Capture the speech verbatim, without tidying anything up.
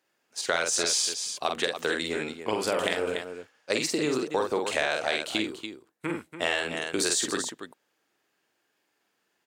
Stratasys, Objet thirty in oh, was that Canada. Canada. I used to do OrthoCAD I Q, hmm. and it was a super super